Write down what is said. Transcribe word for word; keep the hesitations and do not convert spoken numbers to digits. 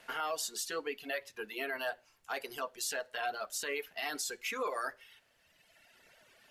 house and still be connected to the internet, I can help you set that up safe and secure.